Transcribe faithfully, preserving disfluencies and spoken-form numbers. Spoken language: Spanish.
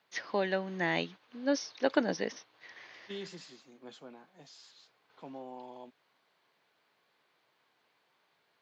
Hollow Knight. ¿Los, ¿Lo conoces? Sí, sí, sí, sí, me suena. Es como